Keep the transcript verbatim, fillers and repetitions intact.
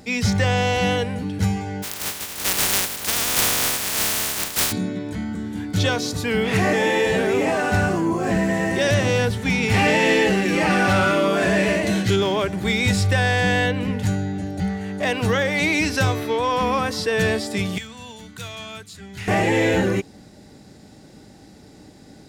East End, just to hail Yahweh. Yes, we hail Yahweh. Lord, we stand and raise our voices to you, God. To hail